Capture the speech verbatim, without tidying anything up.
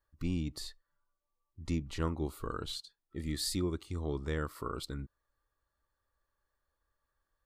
beat Deep Jungle first, if you seal the keyhole there first, and